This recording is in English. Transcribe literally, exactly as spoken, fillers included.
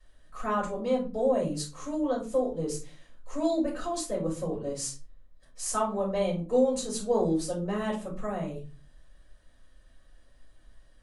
crowd were mere boys, cruel and thoughtless, cruel because they were thoughtless. Some were men, gaunt as wolves and mad for prey.